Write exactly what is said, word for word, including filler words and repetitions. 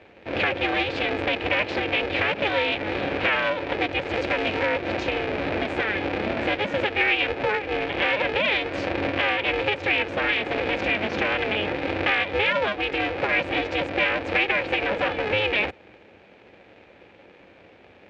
calculations that could actually then calculate how the distance from the Earth to the Sun. So this is a very important uh, event uh, in the history of science and the history of astronomy. Uh, now what we do, of course, is just bounce radar signals off of Venus.